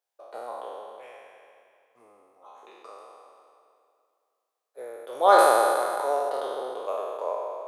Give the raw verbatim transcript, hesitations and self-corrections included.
えっと前